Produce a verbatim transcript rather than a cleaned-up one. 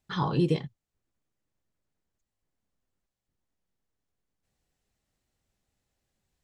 好一点。